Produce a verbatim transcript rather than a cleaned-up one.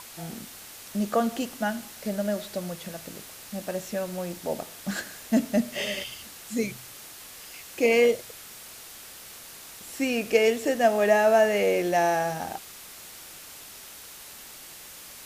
Nicole Kidman, que no me gustó mucho la película, me pareció muy boba. Sí, que sí, que él se enamoraba de la